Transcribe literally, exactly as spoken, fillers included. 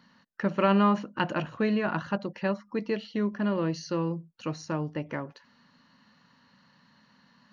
Cyfrannodd at archwilio a chadw celf gwydr lliw canoloesol dros sawl degawd.